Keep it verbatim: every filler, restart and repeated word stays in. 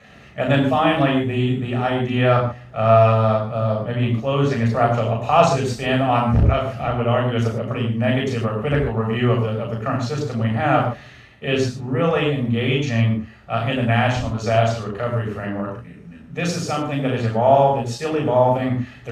And then finally, the, the idea, uh, uh, maybe in closing, is perhaps a, a positive spin on what I would argue is a, a pretty negative or critical review of the, of the current system we have, is really engaging uh, in the National Disaster Recovery Framework. This is something that has evolved, it's still evolving.